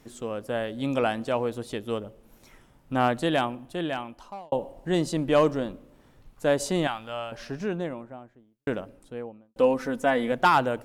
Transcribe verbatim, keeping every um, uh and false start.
所在英格兰教会所写作的。那这两这两套任性标准，在信仰的实质内容上是一致的，所以我们都是在一个大的